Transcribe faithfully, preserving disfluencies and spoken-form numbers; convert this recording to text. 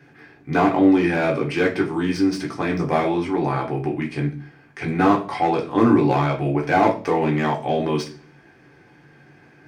not only have objective reasons to claim the Bible is reliable, but we can cannot call it unreliable without throwing out almost